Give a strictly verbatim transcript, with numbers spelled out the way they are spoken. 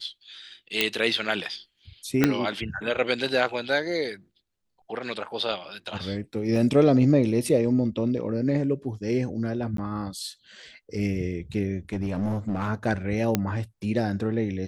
eh, tradicionales. Pero Sí, al final de repente te das cuenta que ocurren otras cosas detrás. correcto. Y dentro de la misma iglesia hay un montón de órdenes. El Opus Dei es una de las más, eh, que, que digamos, más acarrea o más estira dentro de la iglesia.